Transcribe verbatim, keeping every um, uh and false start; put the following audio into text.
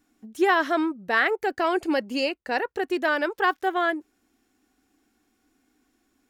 अद्य अहं bank account मध्ये करप्रतिदानं प्राप्तवान्।